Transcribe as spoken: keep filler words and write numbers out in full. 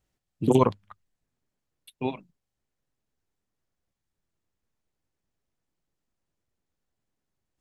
دورك. دورك.